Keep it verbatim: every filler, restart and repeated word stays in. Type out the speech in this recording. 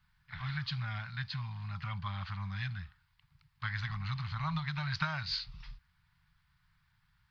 Hoy le he hecho una, le he hecho una trampa a Fernando Allende, para que esté con nosotros. Fernando, ¿qué tal estás?